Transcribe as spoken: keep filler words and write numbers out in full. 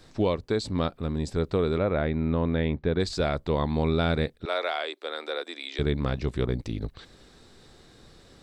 Fuertes, ma l'amministratore della RAI non è interessato a mollare la RAI per andare a dirigere il Maggio fiorentino.